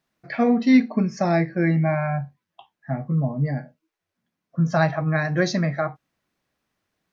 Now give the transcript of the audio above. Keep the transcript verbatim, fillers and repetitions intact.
เท่าที่คุณทรายเคยมาหาคุณหมอเนี่ย คุณทรายทำงานด้วยใช่ไหมครับ?